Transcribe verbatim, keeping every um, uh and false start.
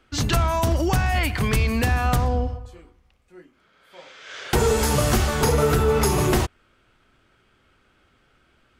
Don't wake me now. Two, three, four.